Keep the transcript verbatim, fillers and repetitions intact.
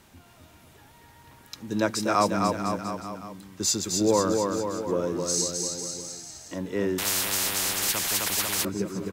The next album, This Is War, was and is something different.